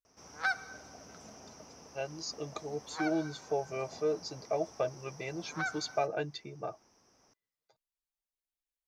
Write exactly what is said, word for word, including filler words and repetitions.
Trends und Korruptionsvorwürfe sind auch beim rumänischen Fußball ein Thema.